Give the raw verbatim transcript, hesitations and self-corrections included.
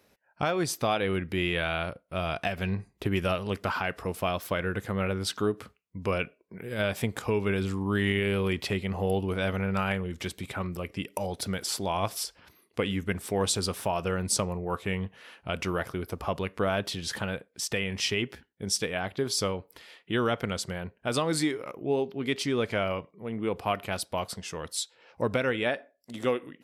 I always thought it would be uh, uh, Evan to be the like the high profile fighter to come out of this group, but I think COVID has really taken hold with Evan and I, and we've just become like the ultimate sloths. But you've been forced as a father and someone working uh, directly with the public, Brad, to just kind of stay in shape and stay active. So you're repping us, man. As long as you, we'll we'll get you like a Winged Wheel podcast boxing shorts, or better yet, you go